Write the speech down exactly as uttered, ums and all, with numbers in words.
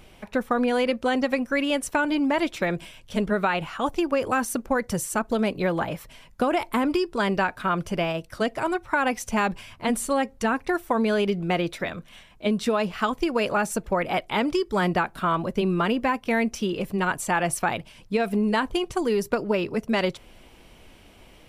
Doctor-formulated blend of ingredients found in MediTrim can provide healthy weight loss support to supplement your life. Go to m d blend dot com today, click on the Products tab, and select Doctor-formulated MediTrim. Enjoy healthy weight loss support at m d blend dot com with a money-back guarantee if not satisfied. You have nothing to lose but weight with MediTrim.